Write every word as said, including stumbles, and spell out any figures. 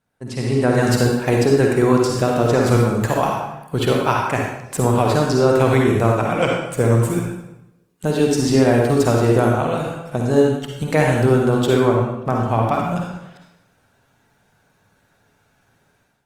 前进刀匠村还真的给我指到刀匠村门口啊，我就啊干，怎么好像知道他会演到哪了这样子。那就直接来吐槽阶段好了，反正应该很多人都追完漫画版了。